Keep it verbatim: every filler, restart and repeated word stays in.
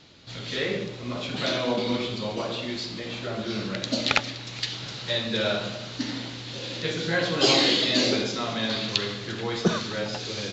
Okay? I'm not sure if I know all the motions. I'll watch you to make sure I'm doing them right. And uh, if the parents want to help, they can, but it's not mandatory. If your voice needs rest, go ahead.